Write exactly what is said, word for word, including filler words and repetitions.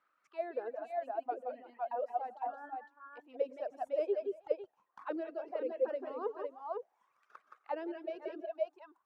scared of, he's thinking about doing an outside turn. If he makes that mistake, I'm going to go ahead and cut him off, and I'm going to make him make him